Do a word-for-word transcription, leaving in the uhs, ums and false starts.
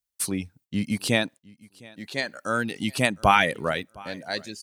You you can't you, you can't you can't earn it. You can't buy it, right? And I just